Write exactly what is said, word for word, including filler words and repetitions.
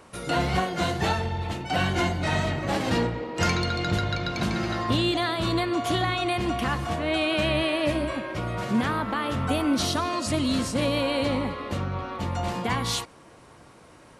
In einem kleinen Café, nah bei den Champs-Élysées, da